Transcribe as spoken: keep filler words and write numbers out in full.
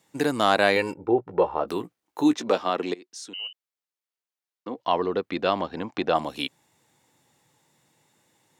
രവീന്ദ്രനാരായൺ ഭൂപ് ബഹാദൂർ കൂച്ച് ബെഹാറിലെ സുനിൽ അവളുടെ പിതാമഹനും പിതാമഹിയും.